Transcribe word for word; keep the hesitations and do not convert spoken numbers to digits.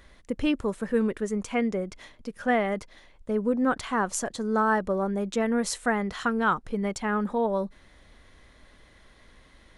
The people for whom it was intended declared they would not have such a libel on their generous friend hung up in their town hall.